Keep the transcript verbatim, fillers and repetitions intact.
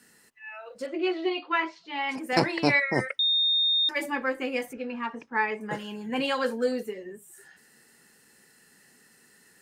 So, just in case there's any question, because every year, it's my birthday, he has to give me half his prize money, and then he always loses.